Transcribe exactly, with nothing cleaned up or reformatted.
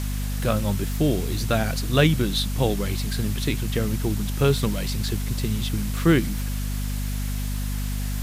going on before is that Labour's poll ratings, and in particular Jeremy Corbyn's personal ratings, have continued to improve.